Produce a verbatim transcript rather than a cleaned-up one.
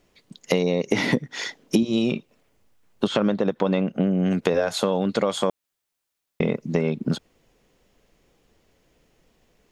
Eh, y usualmente le ponen un pedazo, un trozo de, de